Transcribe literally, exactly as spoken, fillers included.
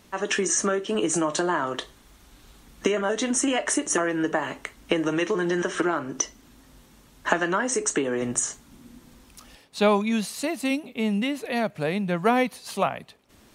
Lavatories smoking is not allowed. The emergency exits are in the back, in the middle and in the front. Have a nice experience. So you're sitting in this airplane, the right slide.